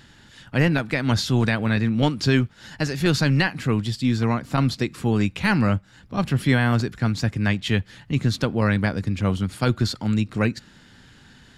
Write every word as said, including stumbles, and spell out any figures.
I'd end up getting my sword out when I didn't want to, as it feels so natural just to use the right thumbstick for the camera, but after a few hours it becomes second nature and you can stop worrying about the controls and focus on the great...